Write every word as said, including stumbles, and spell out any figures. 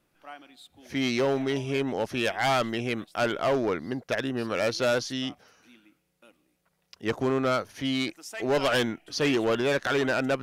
في يومهم وفي عامهم الأول من تعليمهم الأساسي يكونون في وضع سيء، ولذلك علينا أن